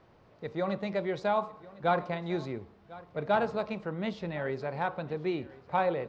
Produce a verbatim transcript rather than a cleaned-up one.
If you only think of yourself, God can't use you. But God is looking for missionaries that happen to be pilots,